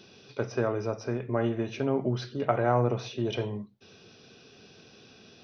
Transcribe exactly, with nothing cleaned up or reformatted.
Specializaci mají většinou úzký areál rozšíření.